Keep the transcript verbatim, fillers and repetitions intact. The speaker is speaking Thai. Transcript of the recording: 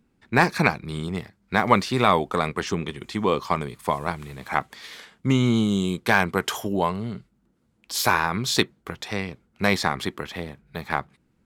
ณขณะนี้เนี่ยณวันที่เรากำลังประชุมกันอยู่ที่ World Economic Forum เนี่ยนะครับมีการประท้วงสามสิบประเทศในสามสิบประเทศนะครับ